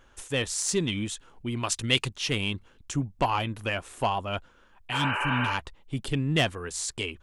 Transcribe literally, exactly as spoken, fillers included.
their sinews we must make a chain to bind their father, and from that he can never escape.